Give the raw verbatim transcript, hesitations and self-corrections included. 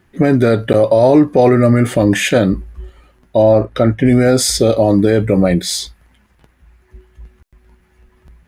Given that uh, all polynomial function are continuous uh, on their domains.